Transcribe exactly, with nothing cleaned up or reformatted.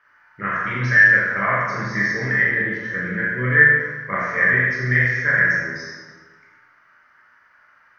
Nachdem sein Vertrag zum Saisonende nicht verlängert wurde, war Ferri zunächst vereinslos.